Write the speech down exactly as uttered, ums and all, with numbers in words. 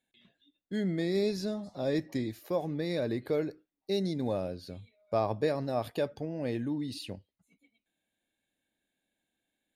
Humez a été formé à l'école héninoise par Bernard Capon et Louis Sion.